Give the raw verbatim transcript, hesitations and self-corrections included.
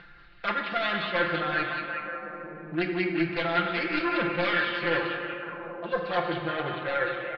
every time Sharp and I, we, we, we get on, even with Barrett too. I'm not talking more with Barrett.